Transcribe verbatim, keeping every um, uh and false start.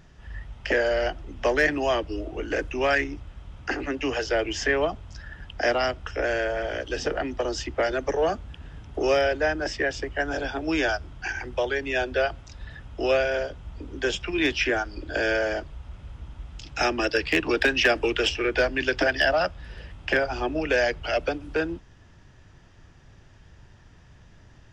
کە دەڵێن وابوو لە دوای من دوو هەزار و سێوە عێراق لەسەر ئەم پرەنسیپانە بڕوە و لانە سیاسەکان هەر هەمویان بەڵێنیاندا و دەستورێکیان ئامادەکرد و دەنجیان بەو دەستورەدا میلەتانی عێراق کە هەموو لایەک پابند بن